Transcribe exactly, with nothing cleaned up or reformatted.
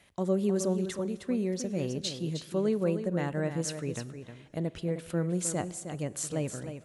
Although he was only twenty-three years of age, he had fully weighed the matter of his freedom and appeared firmly set against slavery.